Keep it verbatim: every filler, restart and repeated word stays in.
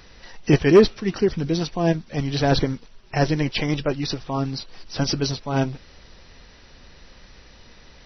If it is pretty clear from the business plan, and you just ask him, has anything changed about use of funds since the business plan,